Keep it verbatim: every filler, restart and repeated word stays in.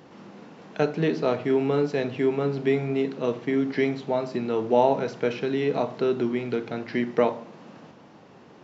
athletes are humans and humans beings need A few drinks once in A while especially after doing the country proud